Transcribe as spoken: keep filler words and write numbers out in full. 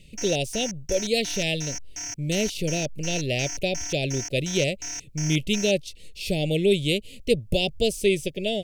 क्लासां बड़ियां शैल न। में छड़ा अपना लैपटाप चालू करियै मीटिङा च शामल होइयै ते बापस सेई सकनां।